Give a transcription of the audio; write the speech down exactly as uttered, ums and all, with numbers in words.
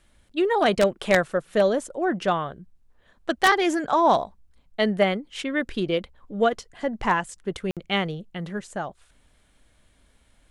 You know I don't care for Phyllis or John. But that isn't all." And then she repeated what had passed between Annie and herself.